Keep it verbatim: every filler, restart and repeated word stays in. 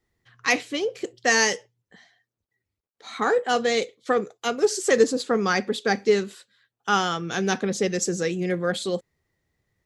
I think that part of it from, I'm going to say this is from my perspective. Um, I'm not going to say this is a universal